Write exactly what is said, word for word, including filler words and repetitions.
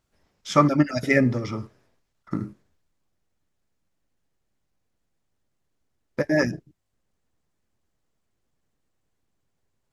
Son de mil novecientos. o- Eh,